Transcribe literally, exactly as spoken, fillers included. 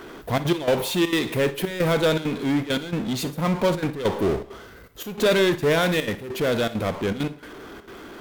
관중 없이 개최하자는 의견은 이십삼 퍼센트였고 숫자를 제한해 개최하자는 답변은